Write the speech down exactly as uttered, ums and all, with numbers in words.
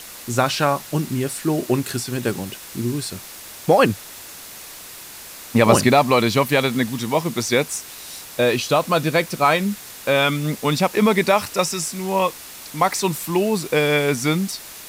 Sascha und mir, Flo und Chris im Hintergrund. Liebe Grüße. Moin. Ja, was Moin. geht ab, Leute? Ich hoffe, ihr hattet eine gute Woche bis jetzt. Äh, ich starte mal direkt rein. Ähm, und ich habe immer gedacht, dass es nur Max und Flo äh, sind,